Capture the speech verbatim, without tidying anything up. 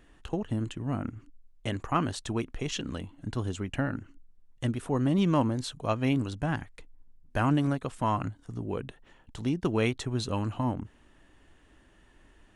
told him to run, and promised to wait patiently until his return. And before many moments Gauvain was back, bounding like a fawn through the wood to lead the way to his own home.